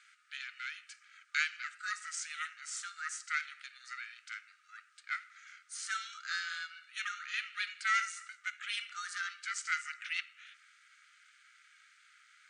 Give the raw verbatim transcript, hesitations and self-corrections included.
day and night. And of course the serum is so versatile, you can use it anytime you want. Yeah? So, um, you know, in winters, the cream goes on just as a cream.